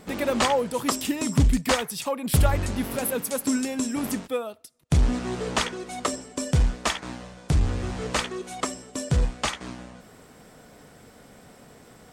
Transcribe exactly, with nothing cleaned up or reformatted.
Digga, der Maul, doch ich kill Groupie Girls. Ich hau den Stein in die Fresse, als wärst du Lil Lucy Bird.